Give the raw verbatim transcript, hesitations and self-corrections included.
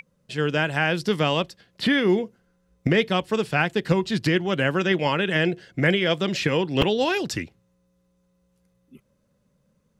that has developed to make up for the fact that coaches did whatever they wanted, and many of them showed little loyalty.